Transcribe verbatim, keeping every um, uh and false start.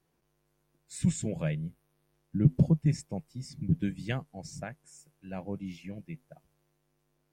Sous son règne, le protestantisme devient en Saxe la religion d'État.